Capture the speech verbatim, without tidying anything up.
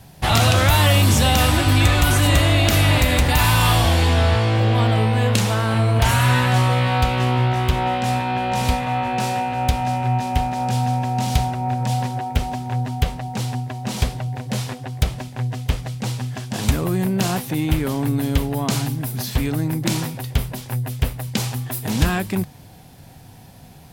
The only one who's feeling beat, and I can